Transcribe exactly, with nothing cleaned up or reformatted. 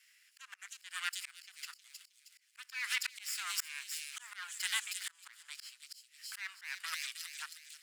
จะได้มีความหวังในชีวิตความหาบารมีสมบูรณ์